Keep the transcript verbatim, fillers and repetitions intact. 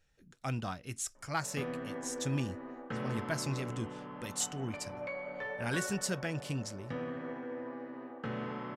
Undie. It's classic. It's, to me, it's one of your best songs you ever do, but it's storytelling. And I listened to Ben Kingsley,